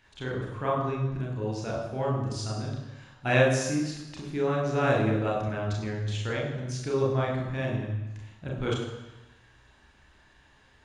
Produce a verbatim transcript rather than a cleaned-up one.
of crumbling pinnacles that formed the summit, I had ceased to feel anxiety about the mountaineering strength and skill of my companion, and pushed